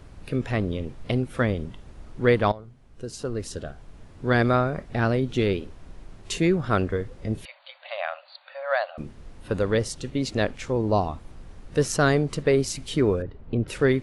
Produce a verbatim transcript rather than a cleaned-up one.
companion and friend, Redon the solicitor. Ramo Ali G, two hundred fifty pounds per annum for the rest of his natural life, the same to be secured in three